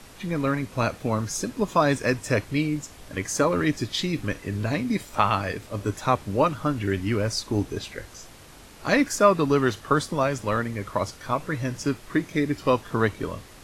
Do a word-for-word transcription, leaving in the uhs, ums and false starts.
Teaching and learning platform simplifies EdTech needs and accelerates achievement in ninety-five of the top one hundred U S school districts. I Excel delivers personalized learning across a comprehensive pre K through twelve curriculum,